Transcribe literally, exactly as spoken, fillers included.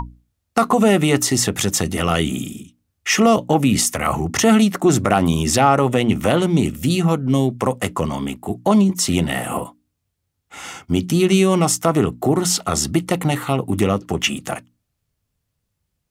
Takové věci se přece dělají. Šlo o výstrahu, přehlídku zbraní, zároveň velmi výhodnou pro ekonomiku, o nic jiného. Mitilio nastavil kurz a zbytek nechal udělat počítač.